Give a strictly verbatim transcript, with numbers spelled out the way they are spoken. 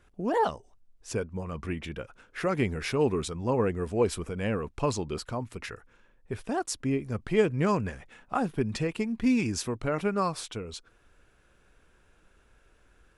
"Well," said Monna Brigida, shrugging her shoulders and lowering her voice with an air of puzzled discomfiture, "if that's being a Piagnone, I've been taking peas for paternosters."